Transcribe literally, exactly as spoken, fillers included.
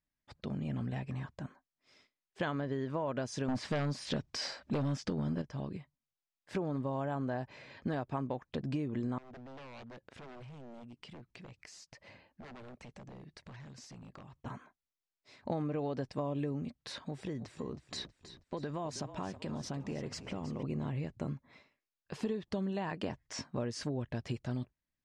datorn genom lägenheten. Framme vid vardagsrumsfönstret blev han stående ett tag. Frånvarande nöp han bort ett gulnande blad från en hängig krukväxt medan han tittade ut på Hälsingegatan. Området var lugnt och fridfullt. Både Vasaparken och Sankt Eriksplan låg i närheten. Förutom läget var det svårt att hitta något